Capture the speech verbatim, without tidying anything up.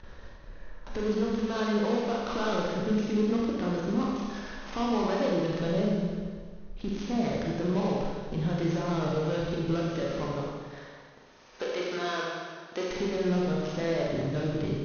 There was not a man in all that crowd for whom she would not have done as much, far more readily than for him. He stared at the mob in her desire of averting bloodshed from them. But this man, this hidden lover, stared with nobody.